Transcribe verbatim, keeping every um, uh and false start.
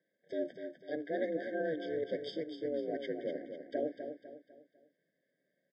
I'm going to encourage you to keep doing what you're doing. Don't, don't, don't, don't.